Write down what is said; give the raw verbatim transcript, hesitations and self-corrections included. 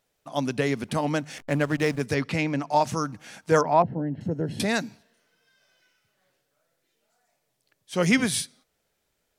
on the Day of Atonement and every day that they came and offered their offerings for their sin. So he was